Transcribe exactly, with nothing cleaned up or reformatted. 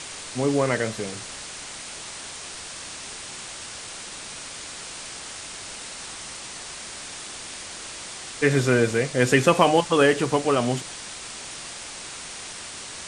Muy buena canción. Sí, sí, sí, sí. Eh, Se hizo famoso, de hecho, fue por la música.